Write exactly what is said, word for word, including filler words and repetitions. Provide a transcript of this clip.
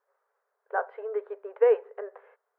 Het laat zien dat je het niet weet. En